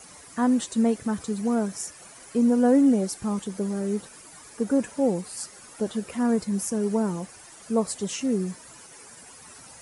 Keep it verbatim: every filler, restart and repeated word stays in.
And to make matters worse, in the loneliest part of the road, the good horse, that had carried him so well, lost a shoe.